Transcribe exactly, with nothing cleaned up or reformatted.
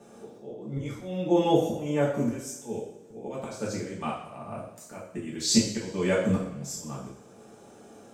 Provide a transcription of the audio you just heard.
日本語の翻訳ですと、私たちが今使っている新共同訳なんかもそうなんです。